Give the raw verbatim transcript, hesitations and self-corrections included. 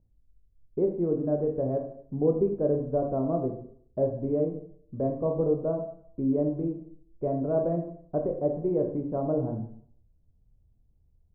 ਇਸ ਯੋਜਨਾ ਦੇ ਤਹਿਤ ਮੋਢੀ ਕਰਜ਼ਦਾਤਾਵਾਂ ਵਿੱਚ S B I, bank of Baroda, P N B, Canara bank ਅਤੇ ਐਚ ਡੀ ਐਫ ਸੀ ਸ਼ਾਮਲ ਹਨ।